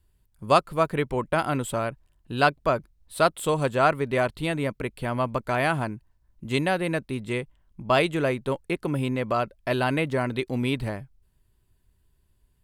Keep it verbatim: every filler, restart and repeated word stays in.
ਵੱਖ ਵੱਖ ਰਿਪੋਰਟਾਂ ਅਨੁਸਾਰ ਲਗਭਗ ਸੱਤ ਸੌ ਹਜ਼ਾਰ ਵਿਦਿਆਰਥੀਆਂ ਦੀਆਂ ਪ੍ਰੀਖਿਆਵਾਂ ਬਕਾਇਆ ਹਨ, ਜਿਨ੍ਹਾਂ ਦੇ ਨਤੀਜੇ ਬਾਈ ਜੁਲਾਈ ਤੋਂ ਇੱਕ ਮਹੀਨੇ ਬਾਅਦ ਐਲਾਨੇ ਜਾਣ ਦੀ ਉਮੀਦ ਹੈ।